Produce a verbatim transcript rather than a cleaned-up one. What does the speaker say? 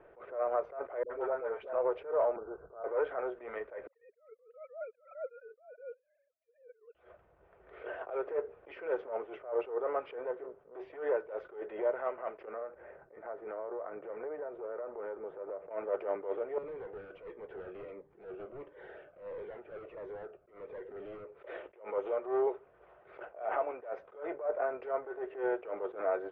خوشحالم هستن پیام دادن نوشتن آقا چرا آموزش پرورش هنوز بیمه تکلیف. البته ایشون اسم آموزش پرورش آوردن، من شنیدم که بسیاری از دستگاه دیگر هم همچنان این هزینه ها رو انجام نمیدن. ظاهرا بنیاد مستضعفان و جانبازان یا نمیدونم بنیاد شاید متولی این موضوع بود اعلام کرده که از بیمه تکمیلی جانبازان رو همون دستگاهی باید انجام بده که جانبازان عزیز